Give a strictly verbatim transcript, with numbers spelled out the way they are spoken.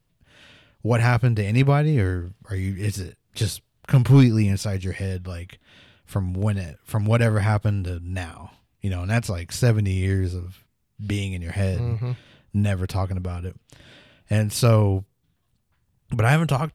what happened to anybody, or are you, is it just completely inside your head, like from when it, from whatever happened to now, you know, and that's like seventy years of being in your head, mm-hmm. never talking about it. And so, but I haven't talked